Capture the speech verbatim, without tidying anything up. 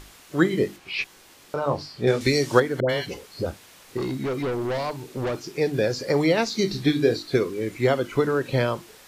Read it. What else? You know, be a great evangelist. Yeah. You'll, you'll love what's in this. And we ask you to do this, too. If you have a Twitter account,